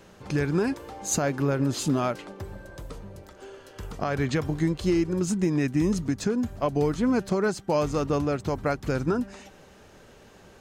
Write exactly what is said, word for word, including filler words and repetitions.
saygılarını sunar. Ayrıca bugünkü yayınımızı dinlediğiniz bütün Aborjin ve Torres Boğazı Adaları topraklarının